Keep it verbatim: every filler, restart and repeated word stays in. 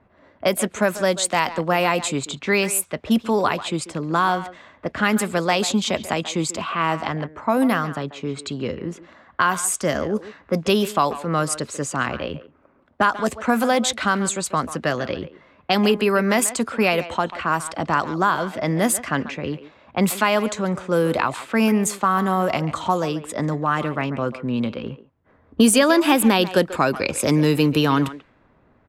It's a privilege that the way I choose to dress, the people I choose to love, the kinds of relationships I choose to have, and the pronouns I choose to use are still the default for most of society. But with privilege comes responsibility, and we'd be remiss to create a podcast about love in this country and fail to include our friends, whānau, and colleagues in the wider rainbow community. New Zealand has made good progress in moving beyond